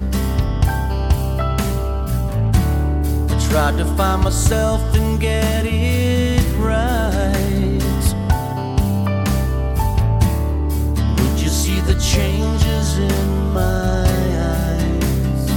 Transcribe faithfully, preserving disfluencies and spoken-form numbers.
I tried to find myself and get it right. Would you see the changes in my eyes?